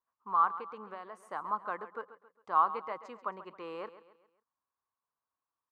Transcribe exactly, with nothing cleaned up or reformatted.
Marketing வேலை செம்ம கடுப்பு. டார்கெட் அச்சீவ் பண்ணிக்கிட்டே இருக்கு.